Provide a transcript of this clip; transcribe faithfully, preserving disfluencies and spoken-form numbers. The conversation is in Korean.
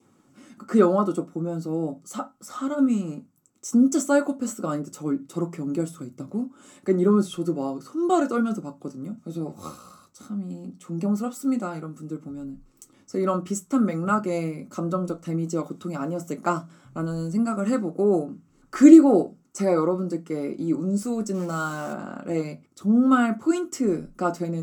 그 영화도 저 보면서 사, 사람이 진짜 사이코패스가 아닌데 저걸 저렇게 연기할 수가 있다고? 그러니까 이러면서 저도 막 손발을 떨면서 봤거든요. 그래서 와, 참 존경스럽습니다. 이런 분들 보면은. 그래서 이런 비슷한 맥락의 감정적 데미지와 고통이 아니었을까라는 생각을 해보고, 그리고 제가 여러분들께 이 운수짓날의 정말 포인트가 되는